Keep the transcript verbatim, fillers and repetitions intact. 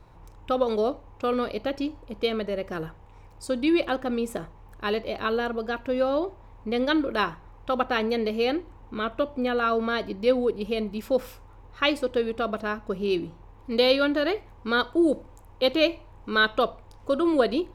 toɓo ngo tolno e tati e temedere kala so diwi alkamisa alet e allarba gartoyowo nde ganduɗa toɓata ñande hen ma top ñalawmaji dewoji hen ɗi foof hay so tawi toɓata ko heewi nde yontere ma ɓuuɓ ete ma top ko ɗum waɗi